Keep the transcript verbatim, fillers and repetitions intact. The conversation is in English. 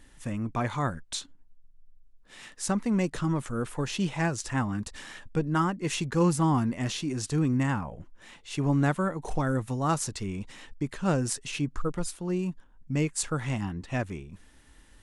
thing by heart. Something may come of her, for she has talent, but not if she goes on as she is doing now. She will never acquire velocity because she purposefully makes her hand heavy.